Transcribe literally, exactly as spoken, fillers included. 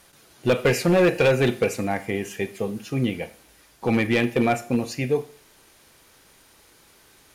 La persona detrás del personaje es Edson Zúñiga, comediante más conocido